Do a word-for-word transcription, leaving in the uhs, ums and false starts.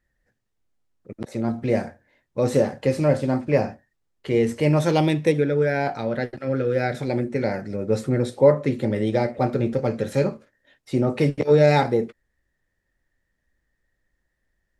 Versión ampliada. O sea, ¿qué es una versión ampliada? Que es que no solamente yo le voy a, ahora yo no le voy a dar solamente la- los dos primeros cortes y que me diga cuánto necesito para el tercero, sino que yo voy a dar de